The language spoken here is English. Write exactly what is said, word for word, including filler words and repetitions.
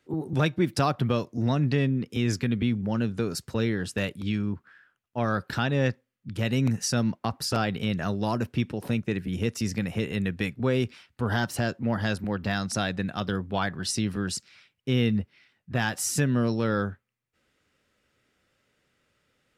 like we've talked about, London is going to be one of those players that you are kind of getting some upside in. A lot of people think that if he hits, he's going to hit in a big way, perhaps has more, has more downside than other wide receivers in that similar